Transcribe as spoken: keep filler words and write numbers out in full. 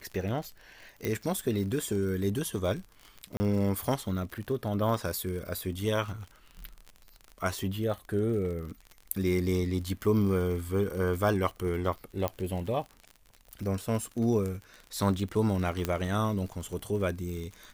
expérience. Et je pense que les deux se, les deux se valent. On, en France, on a plutôt tendance à se, à se dire, à se dire que euh, les, les, les diplômes euh, veulent, euh, valent leur, leur, leur pesant d'or, dans le sens où euh, sans diplôme, on n'arrive à rien, donc on se retrouve à des,